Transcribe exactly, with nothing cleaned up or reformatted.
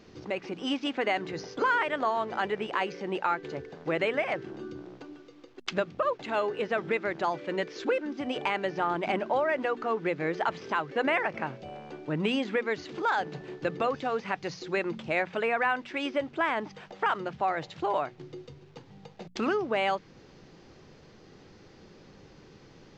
makes it easy for them to slide along under the ice in the Arctic, where they live. The boto is a river dolphin that swims in the Amazon and Orinoco rivers of South America. When these rivers flood, the botos have to swim carefully around trees and plants from the forest floor. Blue whale